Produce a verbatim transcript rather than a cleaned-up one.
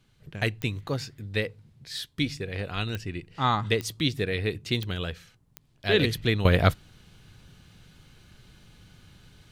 I think because that speech that I heard, Arnold said it. Ah. That speech that I heard changed my life. Really? I'll explain why. After